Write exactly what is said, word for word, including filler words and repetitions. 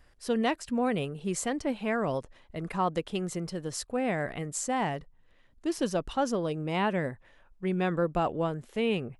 So next morning he sent a herald and called the kings into the square and said, "This is a puzzling matter. Remember but one thing,